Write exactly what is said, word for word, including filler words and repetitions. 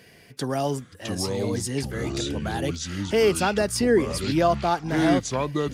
Terrell, as Terrell's, he always is, very diplomatic. Is hey, it's not that serious. We all thought in the hey, house.